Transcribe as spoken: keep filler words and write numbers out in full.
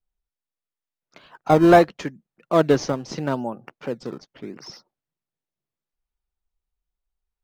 I'd like to order some cinnamon pretzels, please.